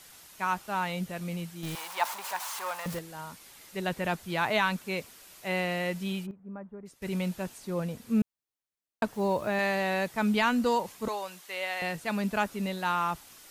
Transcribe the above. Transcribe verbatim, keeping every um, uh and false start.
in termini di, di applicazione della, della terapia e anche eh, di, di maggiori sperimentazioni. Ecco, eh, cambiando fronte, eh, siamo entrati nella